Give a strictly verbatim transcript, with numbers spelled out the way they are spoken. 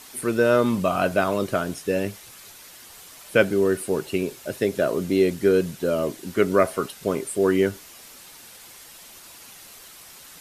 for them by Valentine's Day, February fourteenth. I think that would be a good, uh, good reference point for you.